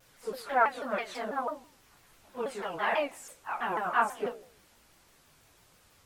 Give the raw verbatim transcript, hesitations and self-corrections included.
Subscribe to my channel. Would you like? I'll ask you.